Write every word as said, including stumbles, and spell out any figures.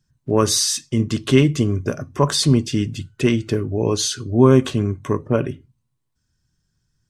was indicating that a proximity dictator was working properly.